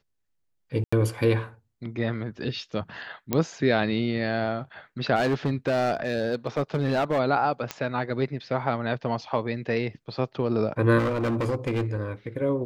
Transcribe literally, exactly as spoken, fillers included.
إجابة صحيحة. جامد قشطة. بص يعني آه، مش عارف انت آه، اتبسطت من اللعبة ولا لأ، بس انا عجبتني بصراحة لما لعبت مع صحابي. انت ايه اتبسطت ولا لأ؟ أنا أنا انبسطت جدا على فكرة،